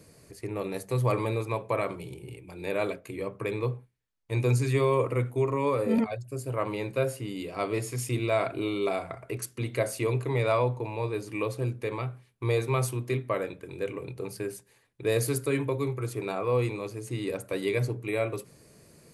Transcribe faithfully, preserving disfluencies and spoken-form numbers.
siendo honestos, o al menos no para mi manera a la que yo aprendo. Entonces yo recurro eh, Ujú. a estas herramientas y a veces sí la, la explicación que me da o cómo desglosa el tema me es más útil para entenderlo. Entonces de eso estoy un poco impresionado y no sé si hasta llega a suplir a los